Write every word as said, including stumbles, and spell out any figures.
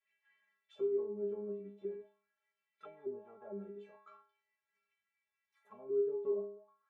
諸行無常の響きありという無常ではないでしょうか。その無常とは